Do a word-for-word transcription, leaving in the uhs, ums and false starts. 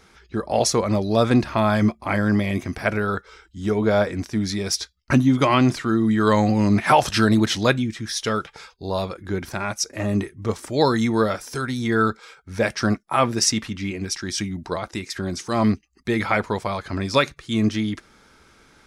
You're also an eleven-time Ironman competitor, yoga enthusiast, and you've gone through your own health journey, which led you to start Love Good Fats. And before, you were a thirty-year veteran of the C P G industry, so you brought the experience from big high-profile companies like P and G,